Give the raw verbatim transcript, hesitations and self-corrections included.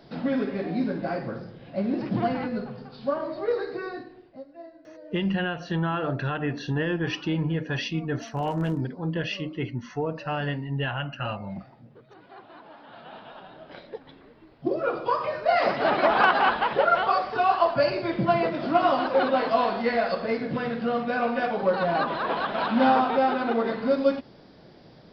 Really good. He's in diapers. And he's playing the drums really good. International und traditionell bestehen hier verschiedene Formen mit unterschiedlichen Vorteilen in der Handhabung. Who the fuck is that? Who the fuck saw a baby playing the drums and was like, oh yeah, a baby playing the drums, that'll never work out. No, that'll never work out. Good looking.